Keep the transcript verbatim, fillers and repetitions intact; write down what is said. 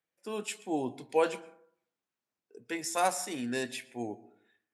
Tu, tipo, tu pode pensar assim, né? Tipo.